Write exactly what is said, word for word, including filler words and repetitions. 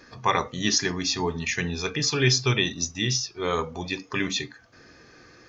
аппарат. Если вы сегодня еще не записывали истории, здесь будет плюсик.